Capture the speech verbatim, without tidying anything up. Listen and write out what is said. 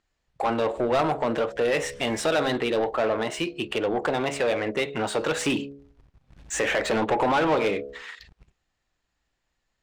cuando jugamos contra ustedes en solamente ir a buscarlo a Messi y que lo busquen a Messi, obviamente nosotros sí. Se reacciona un poco mal porque